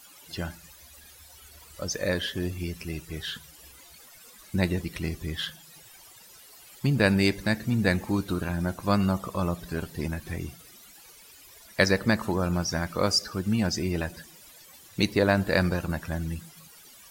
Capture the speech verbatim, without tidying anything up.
Ja. Az első hét lépés. Negyedik lépés. Minden népnek, minden kultúrának vannak alaptörténetei. Ezek megfogalmazzák azt, hogy mi az élet, mit jelent embernek lenni.